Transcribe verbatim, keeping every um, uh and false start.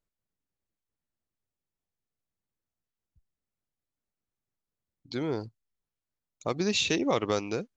Değil mi? Ha bir de şey var bende.